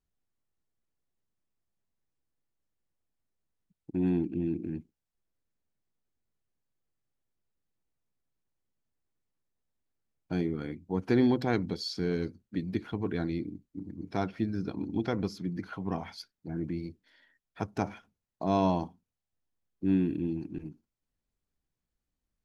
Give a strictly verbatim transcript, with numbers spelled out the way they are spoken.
امم امم ايوه ايوه، هو التاني متعب بس آه، بيديك خبر يعني. بتاع الفيلد ده متعب بس بيديك خبرة احسن يعني بي حتى. اه. امم